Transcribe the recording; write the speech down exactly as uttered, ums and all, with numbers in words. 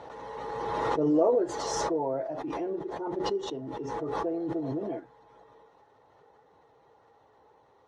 The lowest score at the end of the competition is proclaimed the winner.